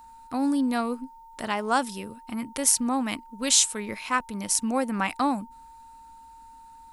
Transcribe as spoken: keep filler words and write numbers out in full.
Only know that I love you, and at this moment wish for your happiness more than my own.